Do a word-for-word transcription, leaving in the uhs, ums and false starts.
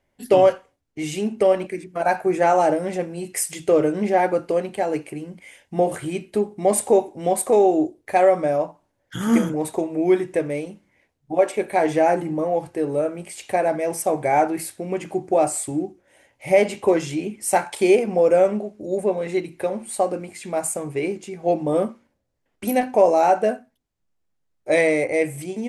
Tó- Gin tônica de maracujá, laranja, mix de toranja, água tônica e alecrim, mojito, Moscow, Moscow Caramel, que tem um Moscow Mule também, vodka cajá, limão, hortelã, mix de caramelo salgado, espuma de cupuaçu, Red Koji, saquê, morango, uva, manjericão, soda mix de maçã verde, romã, pina colada, é, é vinho